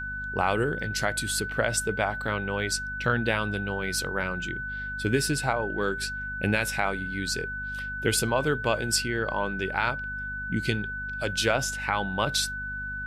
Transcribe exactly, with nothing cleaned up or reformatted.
louder and try to suppress the background noise, turn down the noise around you. So this is how it works, and that's how you use it. There's some other buttons here on the app. You can adjust how much